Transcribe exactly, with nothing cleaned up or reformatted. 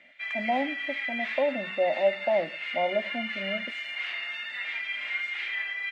A man sits on a folding chair outside while listening to music.